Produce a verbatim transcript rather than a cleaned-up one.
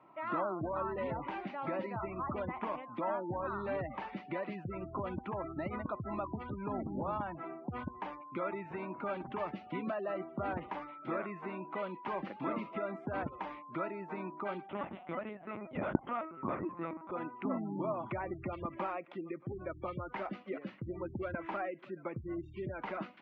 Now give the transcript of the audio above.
Don't worry, God is in control. Don't worry, God is in control. Na ina kafuma kutu no one. God is in control. In my life, I, God is in control. Money fiancé, God is in control. God is in control. God is in control. Wow. God got my back in the pull up on my car. Yeah, you must wanna fight it, but you ain't car.